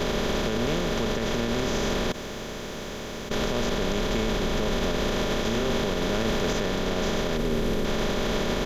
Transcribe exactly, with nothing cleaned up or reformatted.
The main protagonists caused the Nikkei to drop by zero point nine percent last Friday.